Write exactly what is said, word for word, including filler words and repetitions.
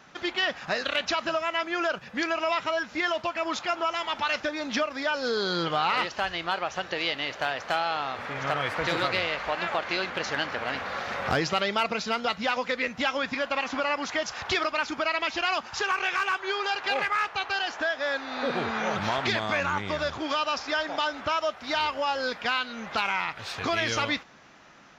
Piqué, el rechace lo gana Müller, Müller lo baja del cielo, toca buscando a Lama, parece bien Jordi Alba. Ahí está Neymar bastante bien, ¿eh? está, está, sí, no, está, no, está yo creo que jugando un partido impresionante para mí. Ahí está Neymar presionando a Thiago, que bien Thiago, bicicleta para superar a Busquets, quiebro para superar a Mascherano, se la regala Müller, que oh. remata Ter Stegen. Oh, oh, ¡Qué pedazo mía. de jugada se ha inventado Thiago Alcántara! Ese con tío. esa bicicleta.